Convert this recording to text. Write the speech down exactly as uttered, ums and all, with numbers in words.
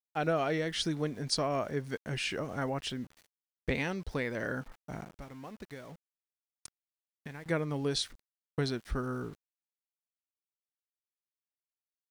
I know. I actually went and saw a, a show. I watched a band play there uh, about a month ago, and I got on the list. Was it for